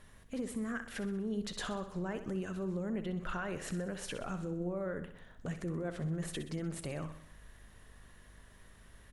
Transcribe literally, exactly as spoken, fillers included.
It is not for me to talk lightly of a learned and pious minister of the word like the Reverend Mister Dimsdale.